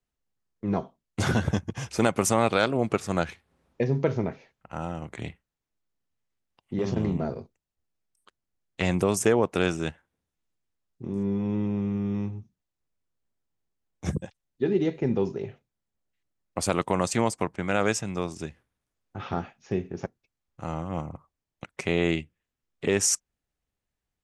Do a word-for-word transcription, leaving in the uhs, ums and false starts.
No, ¿Es una persona real o un personaje? es un personaje Ah, ok. y es Mm, animado. ¿En dos D o tres D? Mm, yo diría que en dos D. O sea, lo conocimos por primera vez en dos D. Ajá, sí, exacto. Ah, ok. ¿Es